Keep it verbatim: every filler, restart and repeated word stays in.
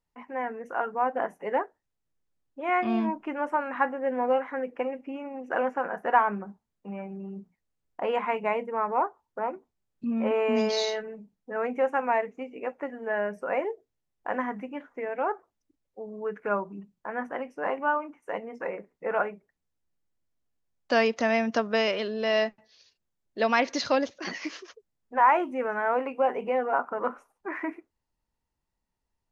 احنا بنسأل بعض أسئلة، يعني امم. ممكن مثلا نحدد الموضوع اللي احنا بنتكلم فيه، نسأل مثلا أسئلة عامة، يعني أي حاجة عادي مع بعض. تمام. امم، ماشي. إيه، لو انتي مثلا معرفتيش إجابة السؤال، أنا هديكي اختيارات وتجاوبي، أنا أسألك سؤال بقى وانتي تسألني سؤال، ايه رأيك؟ طيب تمام. طب ال... لو معرفتش خالص؟ لا عادي، ما أنا هقولك بقى الإجابة بقى خلاص.